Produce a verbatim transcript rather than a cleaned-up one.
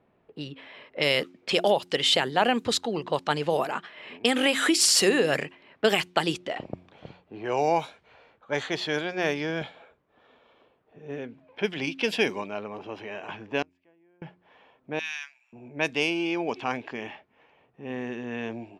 i eh, teaterkällaren på Skolgatan i Vara. En regissör, berätta lite. Ja, regissören är ju eh, publikens ögon, eller vad man ska säga. Den ska ju med, med det i åtanke eh,